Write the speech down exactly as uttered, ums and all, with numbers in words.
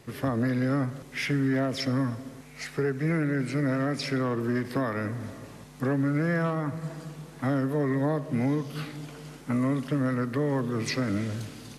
familia și viața spre binele generațiilor viitoare. România a evoluat mult în ultimele două decenii.